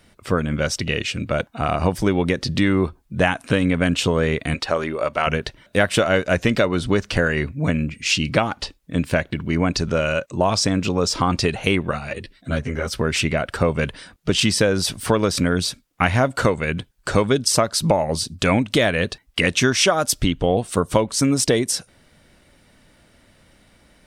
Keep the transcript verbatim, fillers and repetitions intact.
for an investigation. But uh, hopefully we'll get to do that thing eventually and tell you about it. Actually, I, I think I was with Carrie when she got infected. We went to the Los Angeles Haunted Hayride, and I think that's where she got COVID. But she says, for listeners, I have COVID. COVID sucks balls. Don't get it. Get your shots, people. For folks in the States,